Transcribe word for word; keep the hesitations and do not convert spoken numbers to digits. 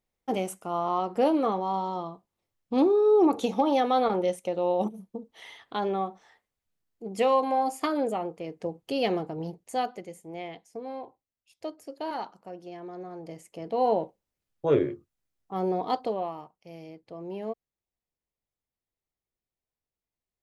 まですか？群馬は、うーん、ま、基本山なんですけど、あの、上毛三山っていうとっきい山がみっつあってですね、そのひとつが赤城山なんですけどはい。あの、あとは、ええと、みお